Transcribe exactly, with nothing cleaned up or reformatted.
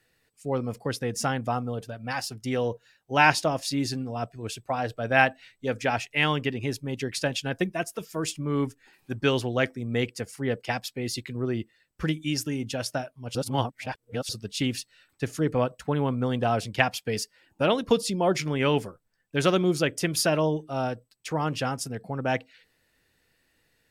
for them. Of course, they had signed Von Miller to that massive deal last offseason. A lot of people were surprised by that. You have Josh Allen getting his major extension. I think that's the first move the Bills will likely make to free up cap space. You can really pretty easily adjust that much more so the Chiefs to free up about twenty-one million dollars in cap space. That only puts you marginally over. There's other moves like Tim Settle, uh, Teron Johnson, their cornerback.